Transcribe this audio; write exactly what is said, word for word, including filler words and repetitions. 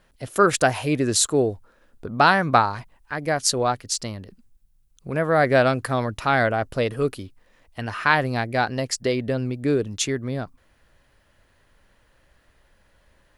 At first, I hated the school, but by and by, I got so I could stand it. Whenever I got uncommon tired, I played hooky, and the hiding I got next day done me good and cheered me up.